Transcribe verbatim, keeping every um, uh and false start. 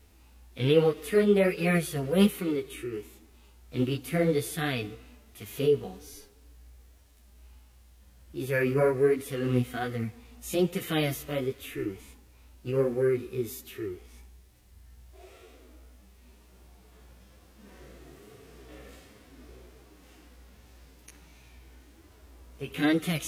and they will turn their ears away from the truth and be turned aside to fables. These are your words, Heavenly Father. Sanctify us by the truth. Your word is truth. The context